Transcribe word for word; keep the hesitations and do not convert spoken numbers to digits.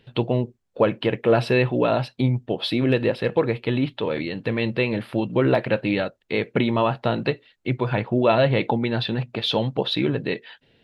tú con cualquier clase de jugadas imposibles de hacer, porque es que listo, evidentemente en el fútbol la creatividad eh, prima bastante y pues hay jugadas y hay combinaciones que son posibles de,